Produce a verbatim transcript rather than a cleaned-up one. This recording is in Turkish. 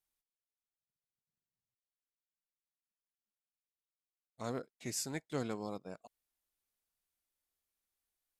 Abi kesinlikle öyle bu arada ya.